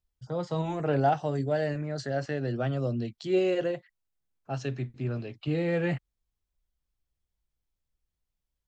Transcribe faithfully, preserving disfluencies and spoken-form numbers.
Los juegos son un relajo, igual el mío se hace del baño donde quiere, hace pipí donde quiere.